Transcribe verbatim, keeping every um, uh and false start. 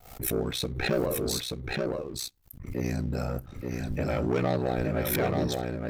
for some pillows, for some pillows, and uh, and and I went online and I found online and I